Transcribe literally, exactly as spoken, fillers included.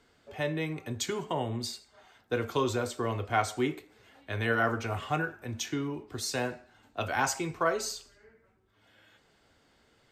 pending and two homes that have closed escrow in the past week, and they're averaging one hundred two percent of asking price.